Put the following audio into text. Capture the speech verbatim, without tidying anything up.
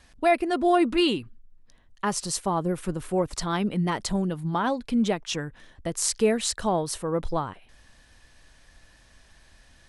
Where can the boy be?" asked his father for the fourth time in that tone of mild conjecture that scarce calls for reply.